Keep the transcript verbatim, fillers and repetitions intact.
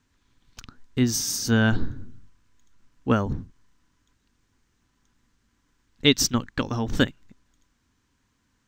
is, uh, well, it's not got the whole thing.